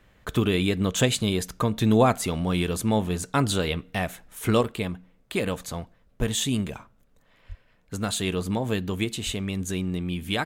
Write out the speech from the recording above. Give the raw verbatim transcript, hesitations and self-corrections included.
który jednocześnie jest kontynuacją mojej rozmowy z Andrzejem F. Florkiem, kierowcą Pershinga. Z naszej rozmowy dowiecie się między innymi w jak